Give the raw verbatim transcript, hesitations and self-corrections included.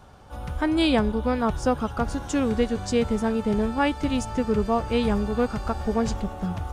한일 양국은 앞서 각각 수출 우대 조치의 대상이 되는 화이트리스트 그룹의 양국을 각각 복원시켰다.